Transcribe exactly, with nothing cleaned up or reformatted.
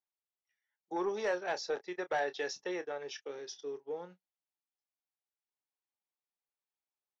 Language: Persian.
گروهی از اساتید برجسته دانشگاه سوربن